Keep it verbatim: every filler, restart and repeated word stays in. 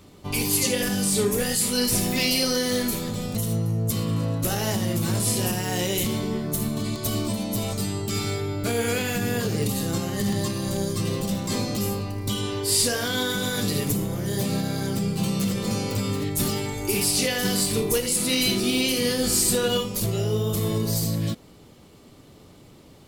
It's just a restless feeling by my side, early coming Sunday morning. It's just a wasted year so close.